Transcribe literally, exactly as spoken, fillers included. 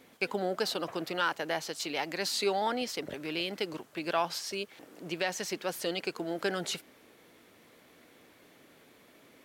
Che comunque sono continuate ad esserci le aggressioni, sempre violente, gruppi grossi, diverse situazioni che comunque non ci